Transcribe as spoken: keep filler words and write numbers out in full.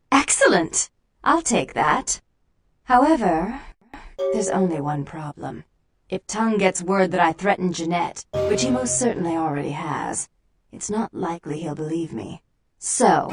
Excellent! I'll take that. However, there's only one problem. If Tongue gets word that I threatened Jeanette, which he most certainly already has, it's not likely he'll believe me. So,